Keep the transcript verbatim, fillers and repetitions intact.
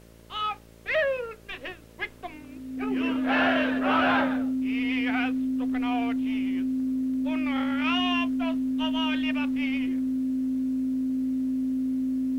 are filled with his victims. You said it, brother. He has taken our keys and robbed us of our liberty.